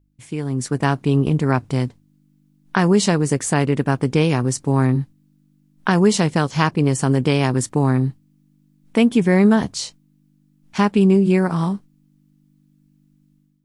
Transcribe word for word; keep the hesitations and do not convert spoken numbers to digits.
Feelings without being interrupted. I wish I was excited about the day I was born. I wish I felt happiness on the day I was born. Thank you very much. Happy New Year all.